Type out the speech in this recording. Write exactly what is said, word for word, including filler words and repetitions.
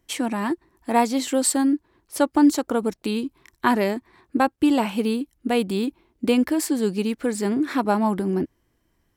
किश'रआ राजेश र'शन, स्वपन चक्रवर्ती आरो बाप्पी लाहिड़ी बायदि देंखो सुजुगिरिफोरजों हाबा मावदोंमोन।